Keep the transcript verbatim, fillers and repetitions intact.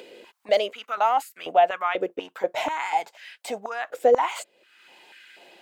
Many people asked me whether I would be prepared to work for less.